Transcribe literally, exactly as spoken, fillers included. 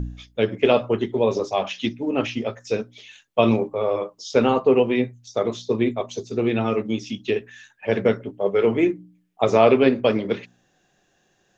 Tak bych rád poděkoval za záštitu naší akce panu uh, senátorovi, starostovi a předsedovi Národní sítě Herbertu Paverovi a zároveň paní vrch